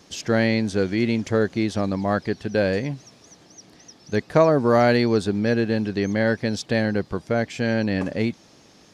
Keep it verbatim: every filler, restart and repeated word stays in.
strains of eating turkeys on the market today. The color variety was admitted into the American Standard of Perfection in